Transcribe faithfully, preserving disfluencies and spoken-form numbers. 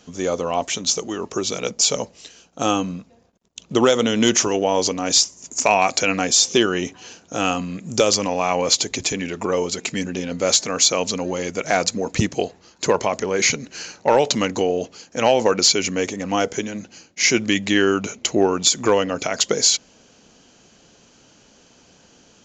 of the other options that we were presented. So um, the revenue neutral, while is a nice thought and a nice theory, um, doesn't allow us to continue to grow as a community and invest in ourselves in a way that adds more people to our population. Our ultimate goal in all of our decision making, in my opinion, should be geared towards growing our tax base.